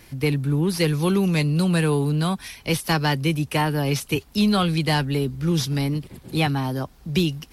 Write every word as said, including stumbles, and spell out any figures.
del blues. El volumen número uno estaba dedicado a este inolvidable bluesman llamado Big